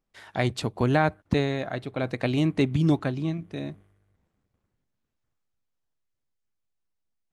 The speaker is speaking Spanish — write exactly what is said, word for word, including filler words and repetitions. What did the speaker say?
Hay chocolate, hay chocolate caliente, vino caliente.